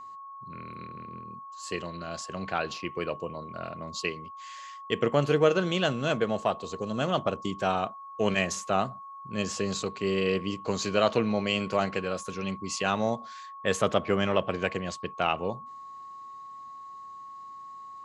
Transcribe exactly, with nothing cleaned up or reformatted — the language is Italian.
mh, se, non, se non calci poi dopo non, non segni. E per quanto riguarda il Milan, noi abbiamo fatto secondo me una partita onesta, nel senso che, considerato il momento anche della stagione in cui siamo, è stata più o meno la partita che mi aspettavo.